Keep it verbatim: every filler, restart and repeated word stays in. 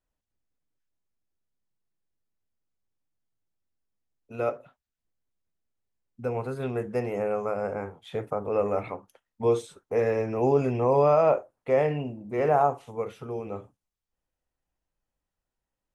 لا، ده معتزل من الدنيا يعني، الله مش هينفع نقول الله يرحمه. بص، آه نقول ان هو كان بيلعب في برشلونة.